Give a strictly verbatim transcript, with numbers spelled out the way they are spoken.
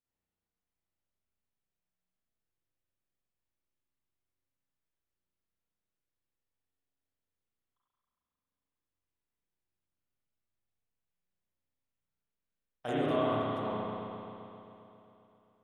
ايوه طبعا طبعا.